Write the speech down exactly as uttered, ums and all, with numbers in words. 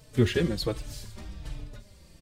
Piocher, mais soit.